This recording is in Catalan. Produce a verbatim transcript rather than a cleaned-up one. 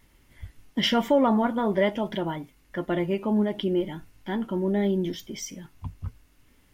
Això fou la mort del dret al treball, que aparegué com una quimera, tant com una injustícia.